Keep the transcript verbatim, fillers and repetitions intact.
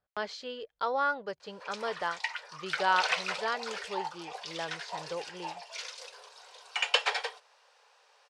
ꯃꯁꯤ ꯑꯋꯥꯡꯕ ꯆꯤꯡ ꯑꯃꯗ ꯕꯤꯘꯥ ꯍꯨꯝꯗ꯭ꯔꯥꯅꯤꯊꯣꯢꯒꯤ ꯂꯝ ꯁꯟꯗꯣꯛꯂꯤ꯫